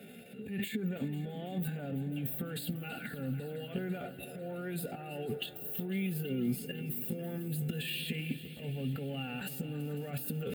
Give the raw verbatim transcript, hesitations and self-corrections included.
The picture that Mauve had when you first met her, the water that pours out, freezes, and forms the shape of a glass, and then the rest of it